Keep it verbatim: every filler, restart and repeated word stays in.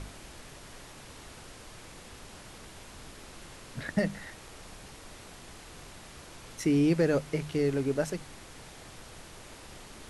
Sí, pero es que lo que pasa es